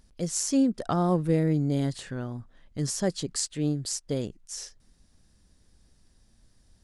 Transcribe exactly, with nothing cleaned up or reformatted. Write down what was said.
It seemed all very natural in such extreme states.